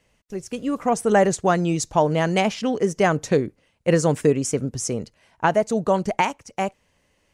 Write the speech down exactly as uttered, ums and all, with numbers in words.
Let's get you across the latest One News poll. Now, National is down two. It is on thirty-seven percent. Uh, that's all gone to ACT. ACT